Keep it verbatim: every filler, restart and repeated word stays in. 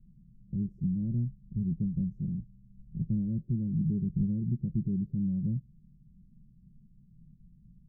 e il Signore lo ricompenserà. Appena letto dal libro dei Proverbi, capitolo diciannove,